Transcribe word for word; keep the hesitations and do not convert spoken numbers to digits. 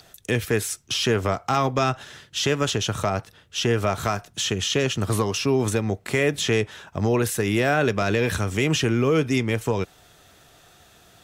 אפס שבע ארבע שבע שש אחת שבע אחת שש שש. נחזור שוב, זה מוקד שאמור לסייע לבעלי רכבים שלא יודעים איפה